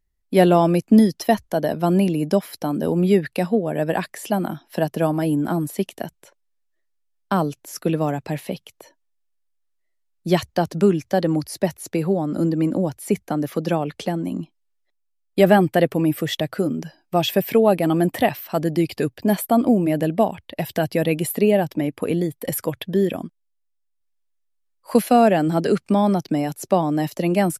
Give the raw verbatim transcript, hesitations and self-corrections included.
Jag la mitt nytvättade, vaniljdoftande och mjuka hår över axlarna för att rama in ansiktet. Allt skulle vara perfekt. Hjärtat bultade mot spetsbehån under min åtsittande fodralklänning. Jag väntade på min första kund, vars förfrågan om en träff hade dykt upp nästan omedelbart efter att jag registrerat mig på Elite Eskortbyrån. Chauffören hade uppmanat mig att spana efter en ganska